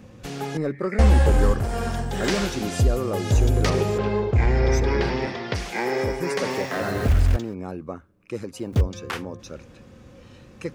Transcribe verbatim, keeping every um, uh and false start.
En el programa anterior, habíamos iniciado la audición de la ópera Rosalinda, orquesta teatral Ascanio in Alba, que es el ciento once de Mozart, que